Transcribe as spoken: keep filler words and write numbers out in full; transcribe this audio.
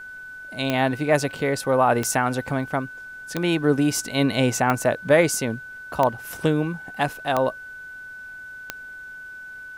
And if you guys are curious where a lot of these sounds are coming from, it's going to be released in a sound set very soon called Flume, F L